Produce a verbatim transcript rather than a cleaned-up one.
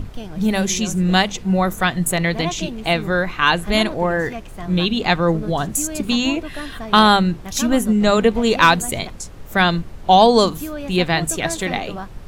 you know, she's much more front and center than she ever has been or maybe ever wants to be. Um, she was notably absent from all of the events yesterday.